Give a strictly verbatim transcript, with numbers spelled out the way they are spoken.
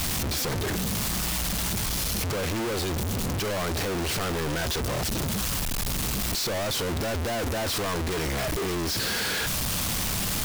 defender. But he wasn't drawing Tatum's primary matchup often. So that's what, that, that, that's what I'm getting at, is